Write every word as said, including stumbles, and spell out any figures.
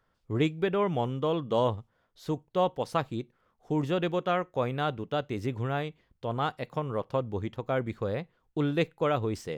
ঋগ্বেদৰ মণ্ডল দহ সূক্ত পঁচাশীত সূৰ্য দেৱতাৰ কইনা দুটা তেজী ঘোঁৰাই টনা এখন ৰথত বহি থকাৰ বিষয়ে উল্লেখ কৰা হৈছে।